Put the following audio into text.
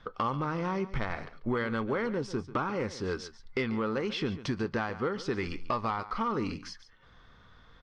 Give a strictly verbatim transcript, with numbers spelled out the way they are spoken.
On my iPad, where an awareness of biases in relation to the diversity of our colleagues